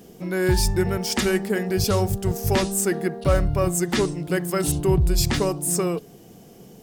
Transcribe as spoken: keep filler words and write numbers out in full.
Nicht nimm den Strick, häng dich auf, du Fotze. Gib ein paar Sekunden, Black weiß tot, ich kotze.